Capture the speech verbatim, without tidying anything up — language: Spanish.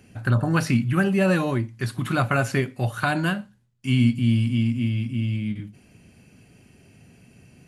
Te lo pongo así. Yo al día de hoy escucho la frase Ohana y, y, y, y- y